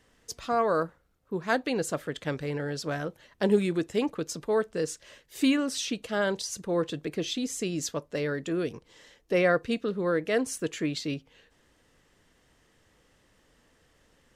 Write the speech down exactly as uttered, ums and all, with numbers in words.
Power, who had been a suffrage campaigner as well, and who you would think would support this, feels she can't support it because she sees what they are doing. They are people who are against the treaty.